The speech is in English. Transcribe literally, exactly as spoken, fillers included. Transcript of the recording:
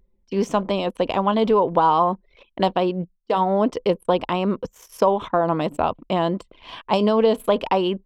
do something, it's like I wanna do it well, and if I don't, it's like I am so hard on myself, and I notice, like, I